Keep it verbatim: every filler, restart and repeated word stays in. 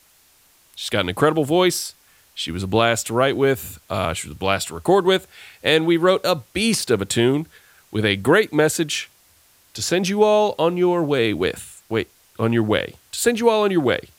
She's got an incredible voice. She was a blast to write with. Uh, she was a blast to record with. And we wrote a beast of a tune with a great message to send you all on your way with. Wait, on your way. To send you all on your way.